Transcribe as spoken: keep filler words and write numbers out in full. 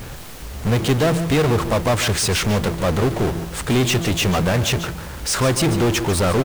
Накидав первых попавшихся шмоток под руку в клетчатый чемоданчик, схватив дочку за руку,